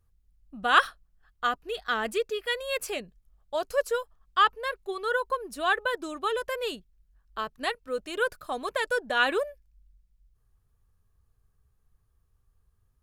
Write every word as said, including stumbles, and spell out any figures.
বাহ্! আপনি আজই টিকা নিয়েছেন অথচ আপনার কোনওরকম জ্বর বা দুর্বলতা নেই। আপনার প্রতিরোধ ক্ষমতা তো দারুণ!